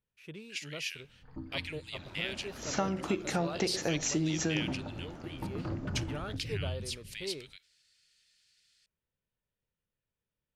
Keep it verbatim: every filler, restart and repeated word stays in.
श्री नस्र अपने अपहरण के समय जांच के दायरे में थे।